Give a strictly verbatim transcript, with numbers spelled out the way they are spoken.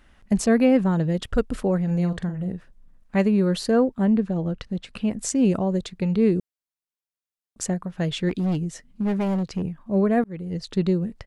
And Sergei Ivanovich put before him the alternative. Either you are so undeveloped that you can't see all that you can do, sacrifice your ease, your vanity, or whatever it is to do it.